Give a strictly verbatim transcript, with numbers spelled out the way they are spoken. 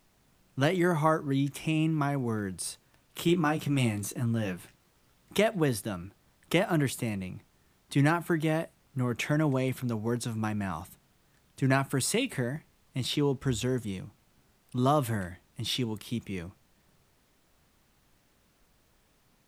Let your heart retain my words. Keep my commands and live. Get wisdom. Get understanding. Do not forget nor turn away from the words of my mouth. Do not forsake her, and she will preserve you. Love her, and she will keep you.